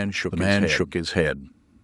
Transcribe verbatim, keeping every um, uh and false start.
and shook the man his shook his head.